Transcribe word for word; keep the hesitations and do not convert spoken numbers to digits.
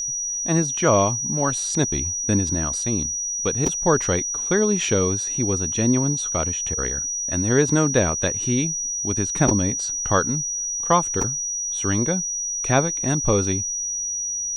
and his jaw more snippy than is now seen. But his portrait clearly shows he was a genuine Scottish Terrier, and there is no doubt that he, with his kennelmates Tartan, Crofter, Syringa, Cavac, and Posey,